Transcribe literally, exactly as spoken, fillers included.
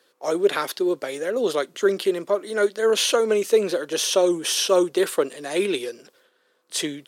I would have to obey their laws, like drinking in public. You know, there are so many things that are just so, so different and alien to